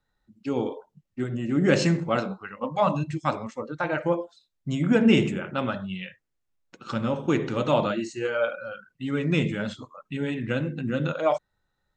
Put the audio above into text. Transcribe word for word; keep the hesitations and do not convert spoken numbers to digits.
你就就你就越辛苦还是怎么回事？我忘了那句话怎么说了，就大概说你越内卷，那么你可能会得到的一些呃，因为内卷所，因为人人的要